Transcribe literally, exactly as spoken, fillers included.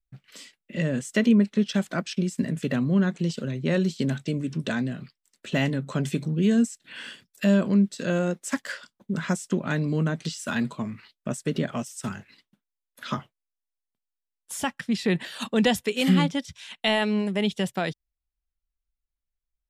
äh, Steady-Mitgliedschaft abschließen, entweder monatlich oder jährlich, je nachdem, wie du deine Pläne konfigurierst. Äh, und äh, zack, hast du ein monatliches Einkommen, was wir dir auszahlen. Ha. Zack, wie schön. Und das beinhaltet, hm. ähm, wenn ich das bei euch